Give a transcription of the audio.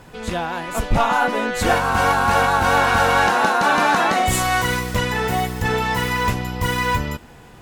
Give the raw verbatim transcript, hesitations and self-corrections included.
Apologize, apologize.